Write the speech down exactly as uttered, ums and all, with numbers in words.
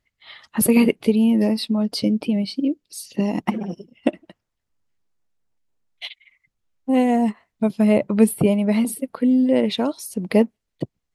حاساك هتقتليني ده عشان ما قلتش انتي ماشي بس. آه، ما فه- بس يعني بحس كل شخص بجد